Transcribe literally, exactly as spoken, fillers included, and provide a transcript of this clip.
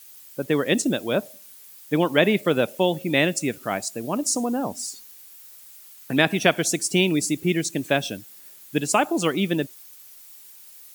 that they were intimate with. They weren't ready for the full humanity of Christ. They wanted someone else. In Matthew chapter sixteen, we see Peter's confession. The disciples are even